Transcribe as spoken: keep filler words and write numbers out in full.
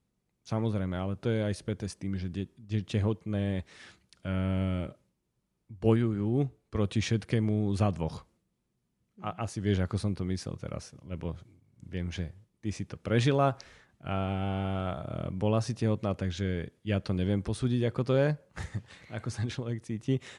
Samozrejme, ale to je aj späté s tým, že de- de- tehotné uh, bojujú proti všetkému za dvoch. A asi vieš, ako som to myslel teraz, lebo viem, že ty si to prežila a bola si tehotná, takže ja to neviem posúdiť, ako to je, ako sa človek cíti.